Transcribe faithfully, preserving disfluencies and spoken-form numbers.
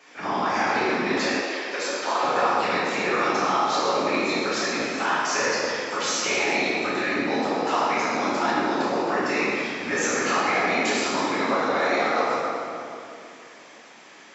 Oh, I haven't even been to... There's a pop-up document theater on top, so it'll be easier for sending faxes, for scanning, for doing multiple copies at one time, multiple printing. This is the copy I made just a moment ago, by the way. Uh,